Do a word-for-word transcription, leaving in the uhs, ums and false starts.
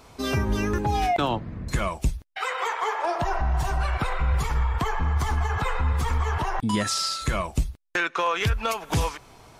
No. Go. Yes. Go. Tylko jedno w głowie.